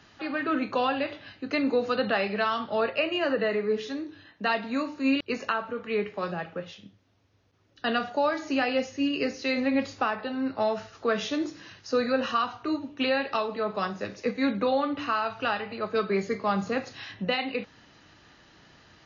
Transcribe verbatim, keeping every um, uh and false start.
able to recall it, you can go for the diagram or any other derivation that you feel is appropriate for that question. And of course, C I S C is changing its pattern of questions, so you will have to clear out your concepts. If you don't have clarity of your basic concepts, then it